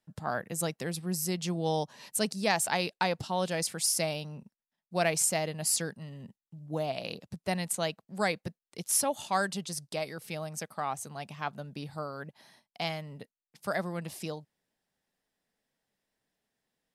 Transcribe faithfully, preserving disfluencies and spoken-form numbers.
part is like there's residual. It's like, yes, I, I apologize for saying what I said in a certain way, but then it's like, right, but it's so hard to just get your feelings across and like have them be heard and for everyone to feel